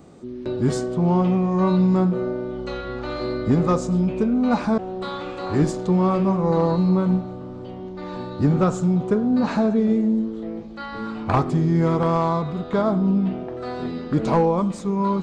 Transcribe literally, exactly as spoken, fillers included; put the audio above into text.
اسطوانة الرمان ينضسنت الحرير اسطوانة الرمان ينضسنت الحرير عطيرة بركان يتحوم سوس